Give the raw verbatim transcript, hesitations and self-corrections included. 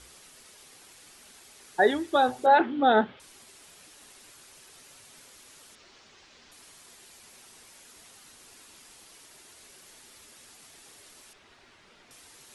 ¡Hay un fantasma!